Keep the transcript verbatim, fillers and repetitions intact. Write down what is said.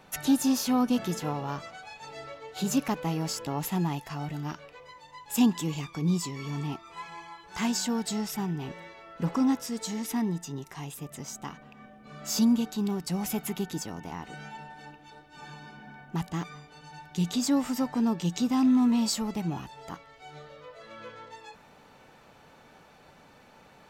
築地小劇場は土方よしと幼い薫がせんきゅうひゃくにじゅうよねん大正じゅうさんねんろくがつじゅうさんにちに開設した新劇の常設劇場である。また劇場付属の劇団の名称でもあった。